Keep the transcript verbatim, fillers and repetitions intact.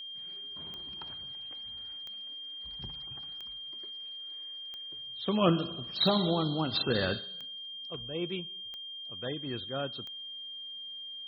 Someone, someone once said, a baby, a baby is God's